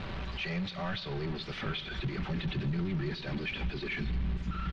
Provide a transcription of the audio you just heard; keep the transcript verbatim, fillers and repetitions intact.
James R. Soley was the first to be appointed to the newly re-established position.